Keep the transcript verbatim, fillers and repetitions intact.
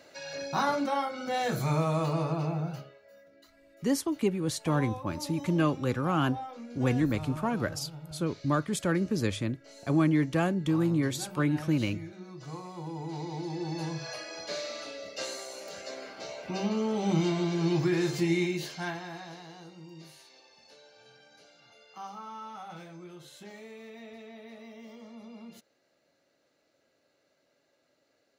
And I'm never. This will give you a starting point so you can know later on when you're making progress. So mark your starting position, and when you're done doing your spring cleaning, mm, with these hands, I will sing.